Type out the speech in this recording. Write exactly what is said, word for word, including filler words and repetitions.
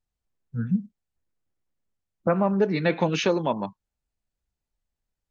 Hı hı. Tamamdır, yine konuşalım ama.